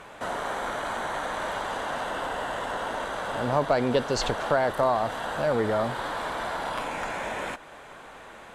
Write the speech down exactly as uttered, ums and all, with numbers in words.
I hope I can get this to crack off. There we go.